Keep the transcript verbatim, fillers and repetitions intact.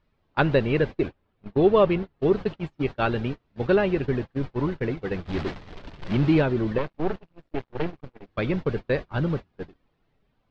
அந்த நேரத்தில் கோவாவின் போர்த்துகீசிய காலனி முகலாயர்களுக்கு பொருள்களை வழங்கியது. இந்தியாவில் உள்ள போர்த்துகீசிய துறைமுகங்களை பயன்படுத்த அனுமதித்தது.